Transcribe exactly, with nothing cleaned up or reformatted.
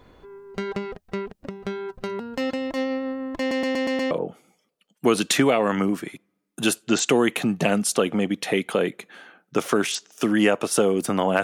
Oh, was a two-hour movie. Just the story condensed, like maybe take like the first three episodes and the last